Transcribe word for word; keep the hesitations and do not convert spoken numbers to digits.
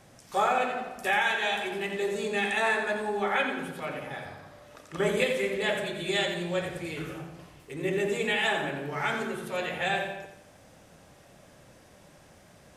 قال تعالى: إن الذين آمنوا وعملوا الصالحات ميز الله في ديانه ولا في إثره. إن الذين آمنوا وعملوا الصالحات